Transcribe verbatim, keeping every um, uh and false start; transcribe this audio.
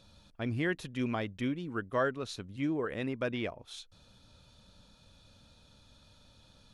I'm here to do my duty regardless of you or anybody else.